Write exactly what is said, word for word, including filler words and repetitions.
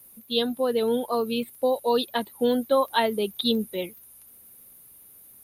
tiempo de un obispo hoy adjunto al de Quimper.